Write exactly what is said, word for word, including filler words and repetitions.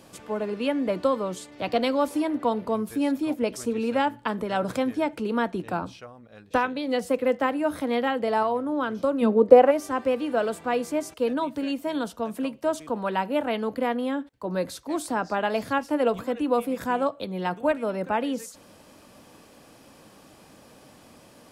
por el bien de todos, ya que negocian con conciencia y flexibilidad ante la urgencia climática. También el secretario general de la ONU, Antonio Guterres, ha pedido a los países que no utilicen los conflictos como la guerra en Ucrania como excusa para alejarse del objetivo fijado en el Acuerdo de París.